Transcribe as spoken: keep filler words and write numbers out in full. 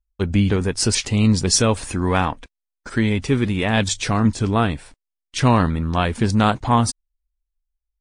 Libido that sustains the self throughout. Creativity adds charm to life. Charm in life is not possible.